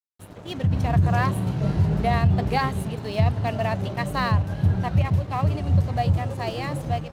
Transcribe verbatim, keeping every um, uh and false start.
berbicara keras dan tegas gitu ya, bukan berarti kasar, tapi aku tahu ini untuk kebaikan saya sebagai